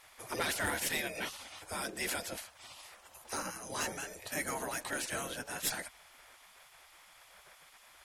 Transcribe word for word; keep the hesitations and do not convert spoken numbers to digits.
I'm not sure I've seen a uh, defensive uh, lineman take over like Chris Jones did that second.